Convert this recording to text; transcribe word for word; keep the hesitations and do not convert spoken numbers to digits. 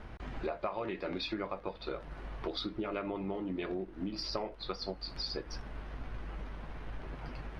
La parole est à Monsieur le rapporteur, pour soutenir l'amendement numéro mille cent soixante-sept.